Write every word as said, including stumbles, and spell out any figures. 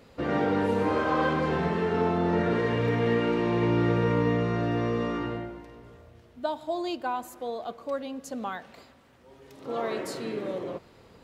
The Holy Gospel according to Mark. Glory to you, O Lord.